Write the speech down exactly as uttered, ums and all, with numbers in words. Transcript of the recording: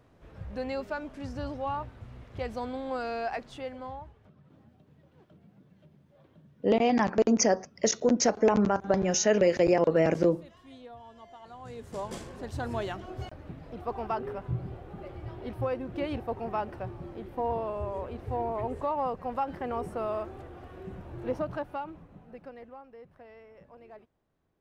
Donner aux femmes plus de droits qu'elles en ont euh, actuellement. Lehenak behintzat, hezkuntza plan bat baino zerbait gehiago behar du. C'est le seul moyen. Il faut convaincre. Il faut éduquer, il faut convaincre. Il faut, il faut encore convaincre nos, les autres femmes de qu'on est loin d'être en égalité.